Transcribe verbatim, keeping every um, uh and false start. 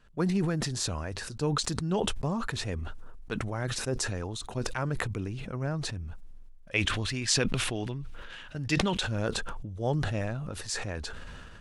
When he went inside, the dogs did not bark at him, but wagged their tails quite amicably around him, ate what he set before them, and did not hurt one hair of his head.